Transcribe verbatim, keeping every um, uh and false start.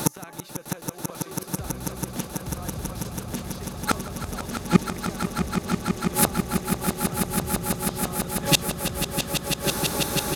Sag ich, verteilt der Oberfläche zu sagen, dass ich nicht ein Reise, was unter mir geschickt kommt.